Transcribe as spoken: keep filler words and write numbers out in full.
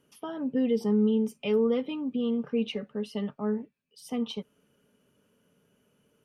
Fa in Buddhism means a living being, creature, person, or sentient.